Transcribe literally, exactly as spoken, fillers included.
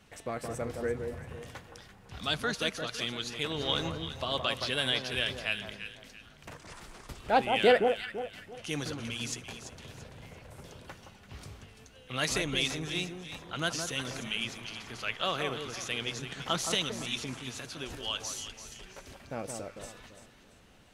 Xbox, I'm afraid. My first Xbox game was Halo one, followed by Jedi Knight Jedi Academy. God the, damn it! Uh, the game was amazing. When I say amazing, Z, I'm not just saying like amazing because like, oh hey, look, he's saying amazing. I'm saying amazing because that's what it was. Now it sucks.